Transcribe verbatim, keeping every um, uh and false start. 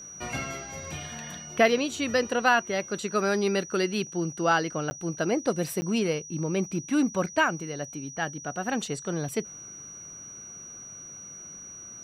Cari amici, bentrovati, eccoci come ogni mercoledì puntuali con l'appuntamento per seguire i momenti più importanti dell'attività di Papa Francesco nella settimana.